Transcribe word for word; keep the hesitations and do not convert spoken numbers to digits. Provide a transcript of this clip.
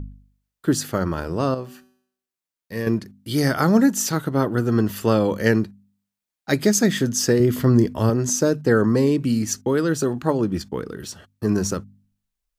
Crucify My Love. And yeah, I wanted to talk about rhythm and flow, and I guess I should say from the onset, there may be spoilers. There will probably be spoilers in this up